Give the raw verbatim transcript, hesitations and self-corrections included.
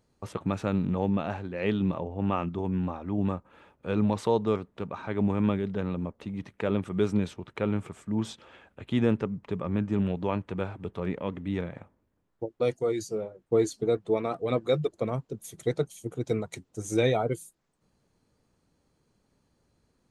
واثق مثلا ان هم اهل علم او هم عندهم معلومة. المصادر بتبقى حاجة مهمة جدا لما بتيجي تتكلم في بيزنس وتتكلم في فلوس. اكيد انت بتبقى مدي الموضوع انتباه بطريقة كبيرة يعني. والله كويس، كويس بجد. وانا وانا بجد اقتنعت بفكرتك، في فكره انك انت ازاي عارف